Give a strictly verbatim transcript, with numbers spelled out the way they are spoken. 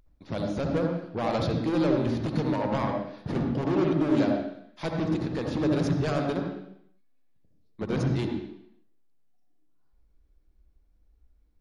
فلسفة. وعلشان كده لو نفتكر مع بعض في القرون الأولى، حد يفتكر كان في مدرسة إيه عندنا؟ مدرسة إيه؟